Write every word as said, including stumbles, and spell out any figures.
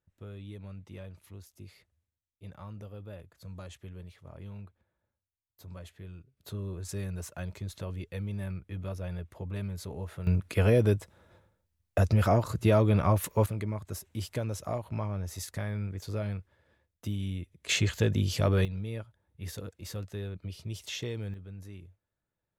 bei jemandem, die beeinflusst dich in andere Weg. Zum Beispiel, wenn ich war jung, zum Beispiel zu sehen, dass ein Künstler wie Eminem über seine Probleme so offen geredet, hat mich auch die Augen auf, offen gemacht, dass ich kann das auch machen. Es ist kein, wie zu sagen, die Geschichte, die ich habe in mir, ich, so, ich sollte mich nicht schämen über sie.